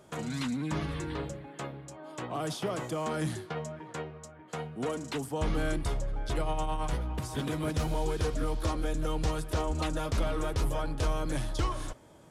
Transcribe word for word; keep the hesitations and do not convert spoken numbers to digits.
Mm-hmm. I shall die. One government, ja. Cinema nyama with the block, I'm no more town, man, I call like Van Damme.